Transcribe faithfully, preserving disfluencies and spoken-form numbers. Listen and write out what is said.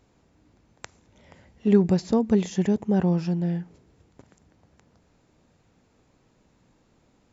люба соболь жрет мороженое